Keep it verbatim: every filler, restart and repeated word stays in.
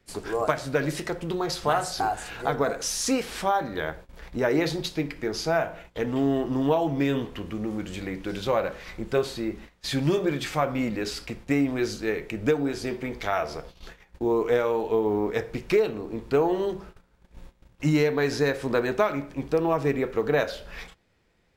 A partir dali fica tudo mais fácil. Mais fácil Agora, se falha, e aí a gente tem que pensar é num, num aumento do número de leitores. Ora, então se, se o número de famílias que, tem, que dão o exemplo em casa o, é, o, é pequeno, então, e é, mas é fundamental, então não haveria progresso.